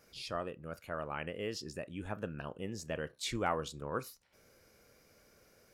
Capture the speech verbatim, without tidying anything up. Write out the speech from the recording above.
Charlotte, North Carolina is, is that you have the mountains that are two hours north.